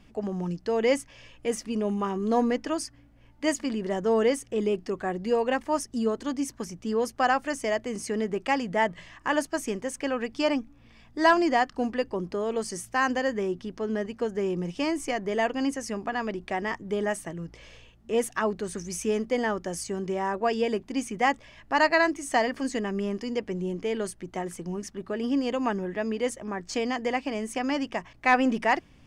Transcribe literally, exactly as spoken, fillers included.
como monitores, esfigmomanómetros, desfibriladores, electrocardiógrafos y otros dispositivos para ofrecer atenciones de calidad a los pacientes que lo requieren. La unidad cumple con todos los estándares de equipos médicos de emergencia de la Organización Panamericana de la Salud. Es autosuficiente en la dotación de agua y electricidad para garantizar el funcionamiento independiente del hospital, según explicó el ingeniero Manuel Ramírez Marchena de la Gerencia Médica. Cabe indicar